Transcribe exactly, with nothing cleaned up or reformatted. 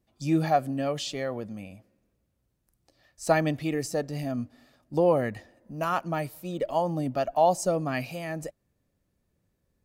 You have no share with me." Simon Peter said to him, "Lord, not my feet only, but also my hands